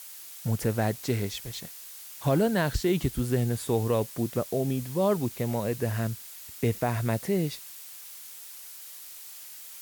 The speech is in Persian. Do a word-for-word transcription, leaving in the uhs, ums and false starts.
متوجهش بشه. حالا نقشه‌ای که تو ذهن سهراب بود و امیدوار بود که مائده هم بفهمتش